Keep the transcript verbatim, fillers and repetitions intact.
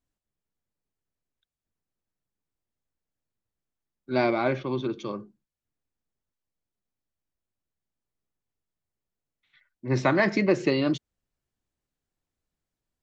لا بعرف فانوس الإشارة. بنستعملها كتير بس يعني أنا مش.